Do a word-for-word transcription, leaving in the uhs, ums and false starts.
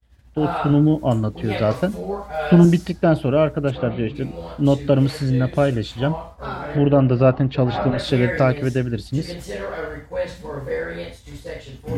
O sunumu anlatıyor zaten. Sunum bittikten sonra arkadaşlar diyor işte notlarımı sizinle paylaşacağım. Buradan da zaten çalıştığımız şeyleri takip edebilirsiniz.